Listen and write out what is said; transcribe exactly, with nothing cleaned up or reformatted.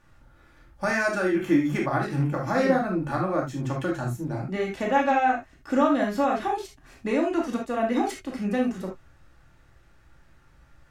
화해하자 이렇게 이게 말이 됩니까? 화해라는 네. 단어가 지금 적절치 않습니다. 네, 게다가 그러면서 형식 내용도 부적절한데 형식도 굉장히 부적.